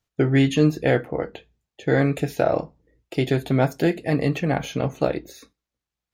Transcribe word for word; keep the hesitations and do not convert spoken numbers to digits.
The region's airport, Turin-Caselle, caters domestic and international flights.